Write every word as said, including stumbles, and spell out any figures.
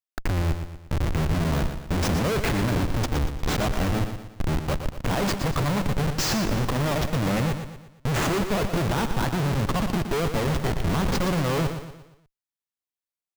Så noget kvinde, så er det. Geist, der kommer på den tid, og den kommer også på lande. Men fodbold, det var faktisk, når den kom til de bedre badesko. Meget så var det noget.